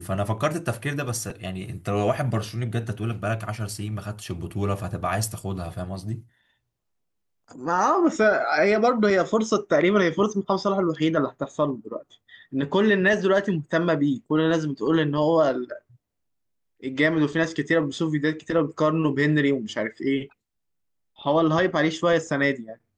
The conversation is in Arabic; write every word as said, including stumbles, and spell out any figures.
فانا فكرت التفكير ده، بس يعني انت لو واحد برشلوني بجد هتقول لك بقالك عشر سنين ما خدتش البطوله، فهتبقى عايز تاخدها، فاهم قصدي؟ ما اه بس هي برضه هي فرصة، تقريبا هي فرصة محمد صلاح الوحيدة اللي هتحصل له دلوقتي. ان كل الناس دلوقتي مهتمة بيه، كل الناس بتقول ان هو الجامد، وفي ناس كتيرة بتشوف فيديوهات كتيرة بتقارنه بهنري ومش عارف ايه. هو الهايب عليه شوية السنة دي يعني.